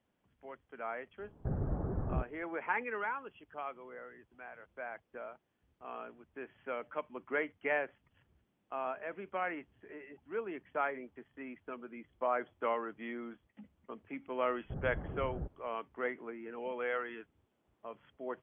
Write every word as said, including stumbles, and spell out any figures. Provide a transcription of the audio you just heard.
sports podiatrist. Uh, here we're hanging around the Chicago area, as a matter of fact, uh, uh, with this uh, couple of great guests. Uh, everybody, it's, it's really exciting to see some of these five-star reviews from people I respect so uh, greatly in all areas of sports